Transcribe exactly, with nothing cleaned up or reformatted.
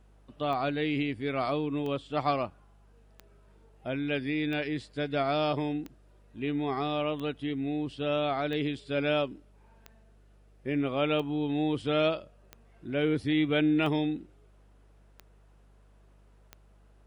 عليه فرعون والسحرة الذين استدعاهم لمعارضة موسى عليه السلام. إن غلبوا موسى ليثيبنهم